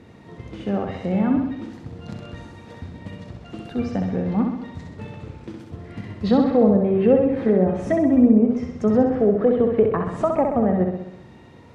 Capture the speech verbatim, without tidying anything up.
Je referme tout simplement. J'enfourne mes jolies fleurs cinq à dix minutes dans un four préchauffé à cent quatre-vingts degrés.